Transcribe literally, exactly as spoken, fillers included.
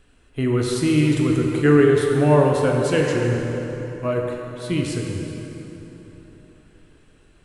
He was seized with a curious moral sensation, like seasickness.